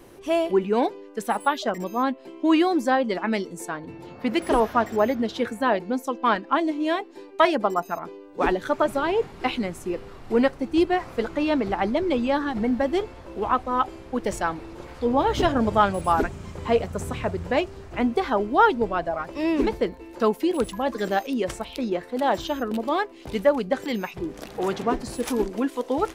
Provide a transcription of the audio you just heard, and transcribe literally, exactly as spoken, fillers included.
هي. واليوم تسعة عشر رمضان هو يوم زايد للعمل الإنساني في ذكرى وفاة والدنا الشيخ زايد بن سلطان آل نهيان طيب الله ثراه، وعلى خطى زايد إحنا نسير ونقتدي به في القيم اللي علمنا إياها من بذل وعطاء وتسامح. طوال شهر رمضان المبارك هيئة الصحة بدبي عندها وايد مبادرات مم. مثل توفير وجبات غذائية صحية خلال شهر رمضان لذوي الدخل المحدود، ووجبات السحور والفطور